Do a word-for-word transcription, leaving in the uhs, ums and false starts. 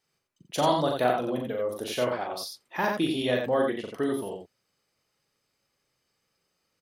John looked out the window of the show house, happy he had mortgage approval.